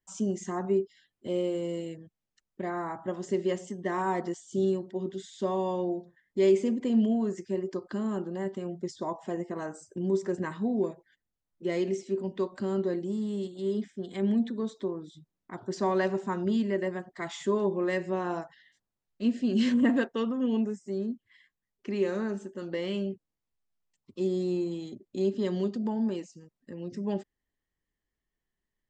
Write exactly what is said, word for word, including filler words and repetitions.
assim, sabe? É, pra, pra você ver a cidade, assim, o pôr do sol. E aí sempre tem música ali tocando, né? Tem um pessoal que faz aquelas músicas na rua, e aí eles ficam tocando ali, e enfim, é muito gostoso. A pessoal leva família, leva cachorro, leva, enfim, leva todo mundo, assim, criança também. E, e, enfim, é muito bom mesmo. É muito bom.